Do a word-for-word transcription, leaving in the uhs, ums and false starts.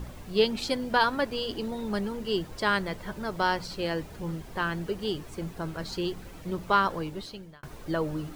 ꯌꯦꯡꯁꯤꯟꯕ ꯑꯃꯗꯤ ꯏꯃꯨꯡ ꯃꯅꯨꯡꯒꯤ ꯆꯥꯅ ꯊꯛꯅꯕ ꯁꯦꯜ ꯊꯨꯝ ꯇꯥꯟꯕꯒꯤ ꯁꯤꯟꯐꯝ ꯑꯁꯤ ꯅꯨꯄꯥ ꯑꯣꯏꯕꯁꯤꯡꯅ ꯂꯧꯏ꯫